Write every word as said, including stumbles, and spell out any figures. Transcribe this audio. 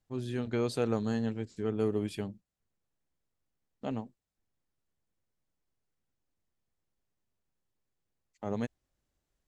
Posición quedó Salomé en el Festival de Eurovisión. Ah, no. Salomé.